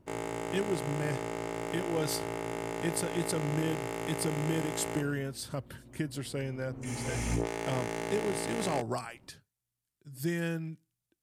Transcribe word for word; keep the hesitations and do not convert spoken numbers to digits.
It was meh. It was. It's a. It's a mid. It's a mid experience. Kids are saying that these days. Um, it was. It was all right. Then